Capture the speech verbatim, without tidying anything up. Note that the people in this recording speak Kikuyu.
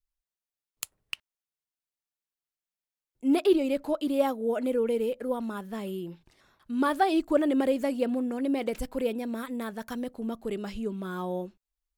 Nĩ irio irĩkũ irĩagwo nĩ rũrĩrĩ rwa Maathai? Maathai kuona nĩ marĩithagia mũno nĩ mendete kũrĩa nyama na thakame kuma kũrĩ mahiũ mao.